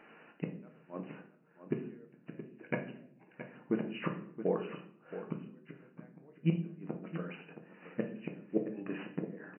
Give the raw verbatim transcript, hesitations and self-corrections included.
Once, once with extreme force, easily the first, and despair.